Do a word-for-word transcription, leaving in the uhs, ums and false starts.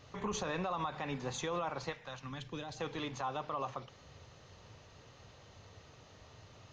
procedent de la mecanització de les receptes només podrà ser utilitzada per a la facturació